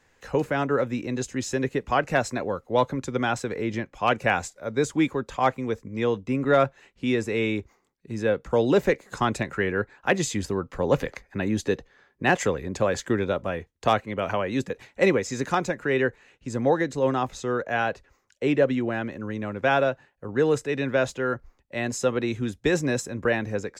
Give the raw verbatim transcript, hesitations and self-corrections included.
co-founder of the Industry Syndicate Podcast Network. Welcome to the Massive Agent Podcast. Uh, this week, we're talking with Neil Dhingra. He is a he's a prolific content creator. I just used the word prolific, and I used it naturally until I screwed it up by talking about how I used it. Anyways, he's a content creator. He's a mortgage loan officer at A W M in Reno, Nevada, a real estate investor, and somebody whose business and brand has